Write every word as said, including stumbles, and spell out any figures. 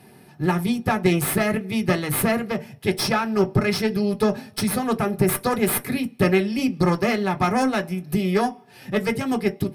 la vita dei servi, delle serve che ci hanno preceduto. Ci sono tante storie scritte nel libro della parola di Dio e vediamo che tutti